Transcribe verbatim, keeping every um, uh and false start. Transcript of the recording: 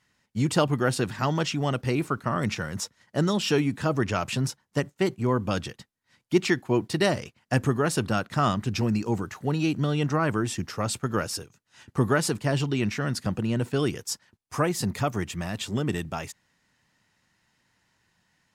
You tell Progressive how much you want to pay for car insurance, and they'll show you coverage options that fit your budget. Get your quote today at Progressive dot com to join the over twenty-eight million drivers who trust Progressive. Progressive Casualty Insurance Company and Affiliates. Price and coverage match limited by...